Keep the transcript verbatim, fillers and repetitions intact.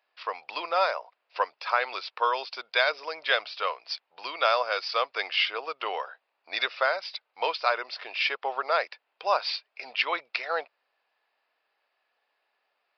From Blue Nile, from timeless pearls to dazzling gemstones, Blue Nile has something she'll adore. Need it fast? Most items can ship overnight. Plus, enjoy guaranteed